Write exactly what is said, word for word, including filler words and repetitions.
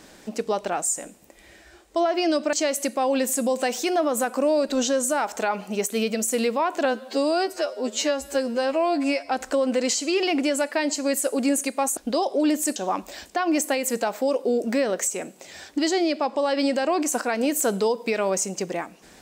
теплотрассы. Половину части по улице Балтахинова закроют уже завтра. Если едем с элеватора, то это участок дороги от Каландаришвили, где заканчивается Удинский посад, до улицы Кшева, там, где стоит светофор у Galaxy. Движение по половине дороги сохранится до первого сентября.